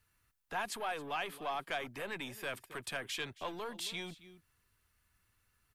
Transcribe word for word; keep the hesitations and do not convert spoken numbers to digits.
That's why LifeLock Identity Theft Protection alerts you